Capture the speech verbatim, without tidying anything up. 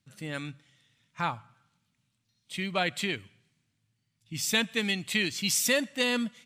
him. How? Two by two. He sent them in twos. He sent them